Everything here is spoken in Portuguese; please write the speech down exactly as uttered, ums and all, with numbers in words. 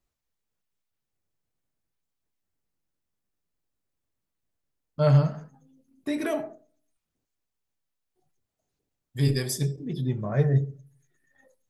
Aham. Tem grama. Vê, deve ser bonito demais, né?